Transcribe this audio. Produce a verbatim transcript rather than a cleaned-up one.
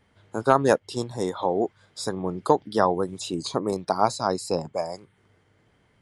今日天氣好，城門谷游泳池出面打晒蛇餅